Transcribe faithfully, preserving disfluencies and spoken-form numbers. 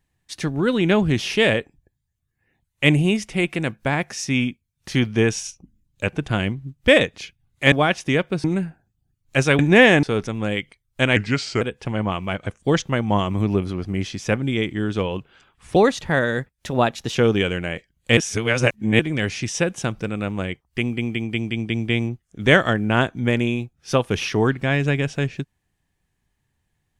to really know his shit. And he's taken a backseat to this, at the time, bitch. And watched the episode as I went in. So it's, I'm like, and I just said it to my mom. I, I forced my mom, who lives with me, she's seventy-eight years old, forced her to watch the show the other night. And so as I was knitting there, she said something, and I'm like, ding, ding, ding, ding, ding, ding, ding. There are not many self-assured guys, I guess I should.